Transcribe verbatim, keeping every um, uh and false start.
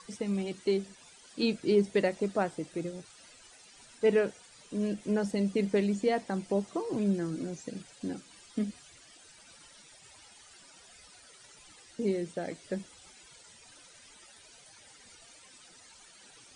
se mete y, y espera que pase, pero, pero no sentir felicidad tampoco, uy, no, no sé, no. Sí, exacto.